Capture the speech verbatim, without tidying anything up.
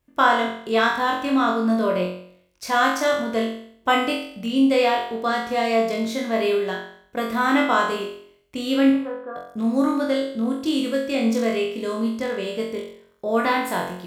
പാലം യാഥാർത്ഥ്യമാകുന്നതോടെ ഛാച്ച മുതൽ പണ്ഡിറ്റ് ദീൻദയാൽ ഉപാധ്യായ ജംഗ്ഷൻ വരെയുള്ള പ്രധാന പാതയിൽ തീവണ്ടികൾക്ക് നൂറ് മുതൽ നൂറ്റി ഇരുപത്തിയഞ്ച് വരെ കിലോമീറ്റർ വേഗത്തിൽ ഓടാൻ സാധിക്കും.